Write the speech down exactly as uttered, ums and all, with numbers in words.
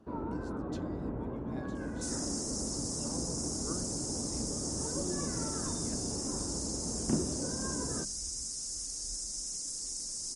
is the time when you ask yourself, how on earth will the